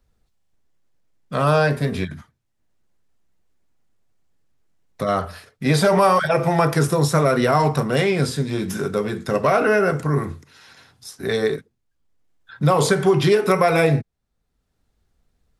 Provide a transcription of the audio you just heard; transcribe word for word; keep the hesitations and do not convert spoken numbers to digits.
Ah, entendi. Tá. Isso é uma, era por uma questão salarial também, assim, de, de- da vida de trabalho, ou era por... é, não, você podia trabalhar em...